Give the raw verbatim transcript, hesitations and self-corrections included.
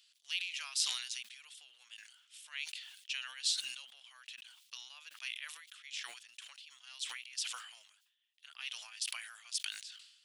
Lady Jocelyn is a beautiful woman, frank, generous, noble-hearted, beloved by every creature within twenty miles radius of her home, and idolized by her husband.